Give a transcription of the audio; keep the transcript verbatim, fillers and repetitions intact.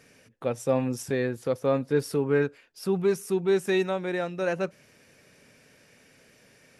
कसम से, कसम से सुबह सुबह सुबह से ही ना मेरे अंदर ऐसा